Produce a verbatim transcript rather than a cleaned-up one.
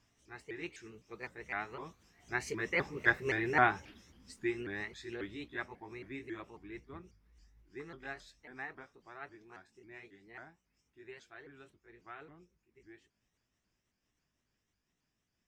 να στηρίξουν το κάθε κράτο, να συμμετέχουν καθημερινά στην συλλογή και αποκομμή βίντεο αποβλήτων, δίνοντας ένα έμπρακτο παράδειγμα στη νέα γενιά και διασφαλίζοντας το περιβάλλον και τη βιωσιμότητα.